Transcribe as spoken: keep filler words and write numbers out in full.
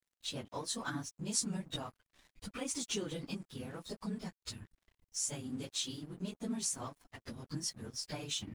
She had also asked Miss Murdoch to place the children in care of the conductor, saying that she would meet them herself at the Houghtonsville station.